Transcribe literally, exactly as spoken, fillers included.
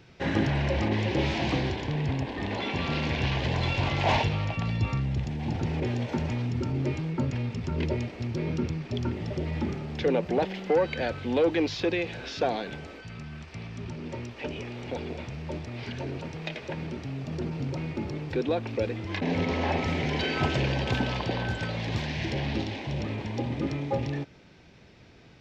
Turn up left fork at Logan City sign. Good luck, Freddie.